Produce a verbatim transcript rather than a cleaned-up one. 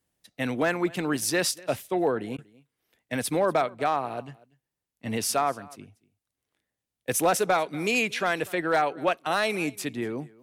And when we can resist authority, and it's more about God and his sovereignty. It's less about me trying to figure out what I need to do,